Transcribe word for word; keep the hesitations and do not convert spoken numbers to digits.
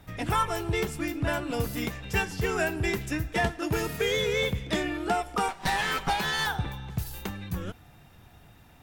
In harmony, sweet melody, just you and me together, we'll be in love forever.